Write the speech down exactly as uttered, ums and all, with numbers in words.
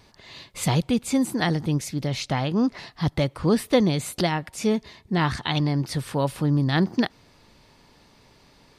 Seit die Zinsen allerdings wieder steigen, hat der Kurs der Nestle-Aktie nach einem zuvor fulminanten